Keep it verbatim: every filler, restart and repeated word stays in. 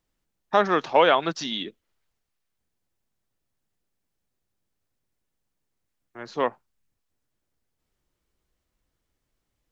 它是陶阳的记忆，没错儿。